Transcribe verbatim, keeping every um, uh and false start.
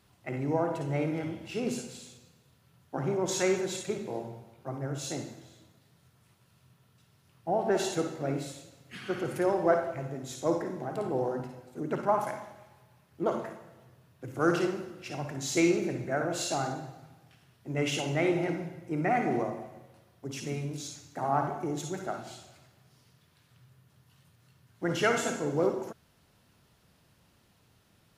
and you are to name him Jesus, for he will save his people from their sins. All this took place to fulfill what had been spoken by the Lord through the prophet. Look, the virgin shall conceive and bear a son, and they shall name him Emmanuel, which means God is with us. When Joseph awoke